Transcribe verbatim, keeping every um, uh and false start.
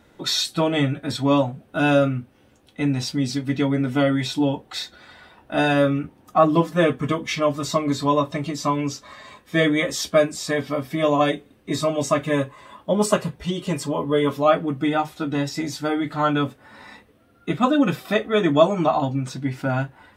looks stunning as well um, in this music video, in the various looks. Um, I love the production of the song as well. I think it sounds very expensive. I feel like it's almost like a almost like a peek into what Ray of Light would be after this. It's very kind of, it probably would have fit really well on that album, to be fair.